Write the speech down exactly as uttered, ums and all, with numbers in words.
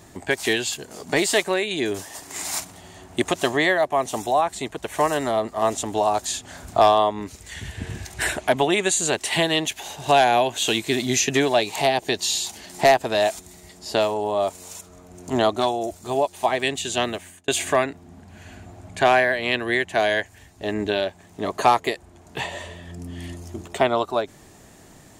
pictures. Basically, you you put the rear up on some blocks, and you put the front end on, on some blocks. Um, I believe this is a ten inch plow, so you could you should do like half its half of that. So uh, you know, go go up five inches on the this front tire and rear tire, and uh, you know, cock it. Kind of look like